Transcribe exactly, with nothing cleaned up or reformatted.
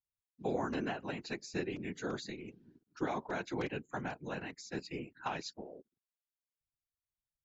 Born in Atlantic City, New Jersey, Drell graduated from Atlantic City High School.